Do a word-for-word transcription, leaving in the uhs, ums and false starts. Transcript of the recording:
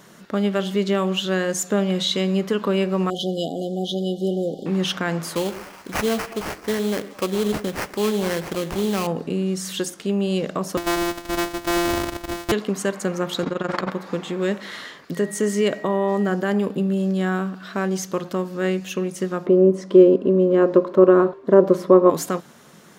ponieważ wiedział, że spełnia się nie tylko jego marzenie, ale marzenie wielu mieszkańców. W związku z tym podjęliśmy wspólnie z rodziną i z wszystkimi osobami, wielkim sercem zawsze do Radka podchodziły, decyzję o nadaniu imienia hali sportowej przy ulicy Wapienickiej imienia doktora Radosława Ostapka.